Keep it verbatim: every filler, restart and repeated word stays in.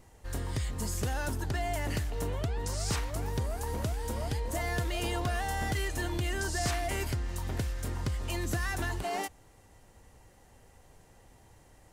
This love's the bed. Tell me what is the music inside my head.